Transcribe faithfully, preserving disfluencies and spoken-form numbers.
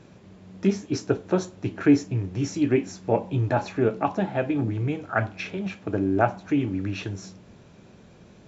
This is the first decrease in D C rates for industrial after having remained unchanged for the last three revisions.